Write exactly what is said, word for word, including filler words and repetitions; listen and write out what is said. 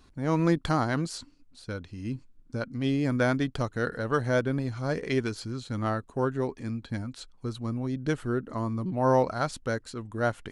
"The only times," said he, "that me and Andy Tucker ever had any hiatuses in our cordial intents was when we differed on the moral aspects of grafting.